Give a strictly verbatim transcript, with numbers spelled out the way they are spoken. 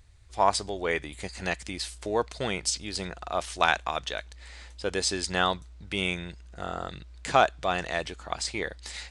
possible way that you can connect these four points using a flat object. So this is now being um, cut by an edge across here.